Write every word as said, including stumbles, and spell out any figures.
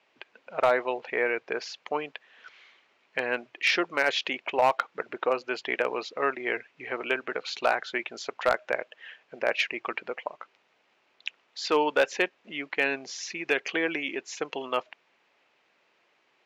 arrival here at this point, and should match the clock, but because this data was earlier, you have a little bit of slack, so you can subtract that, and that should equal to the clock. So that's it. You can see that clearly it's simple enough